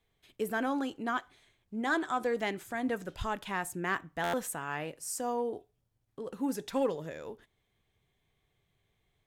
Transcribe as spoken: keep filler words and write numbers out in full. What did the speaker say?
is not only not none other than friend of the podcast, Matt Bellassai, so who's a total who.